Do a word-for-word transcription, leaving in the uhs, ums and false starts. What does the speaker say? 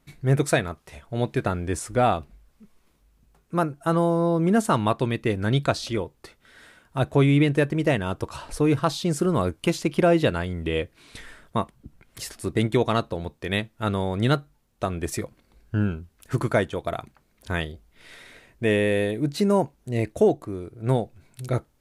めんどくさいなって思ってたんですが、まあ、あのー、皆さんまとめて何かしようって、あ、こういうイベントやってみたいなとか、そういう発信するのは決して嫌いじゃないんで、まあ、一つ勉強かなと思ってね、あのー、担ったんですよ。うん。副会長から。はい。で、うちの、ね、校区の学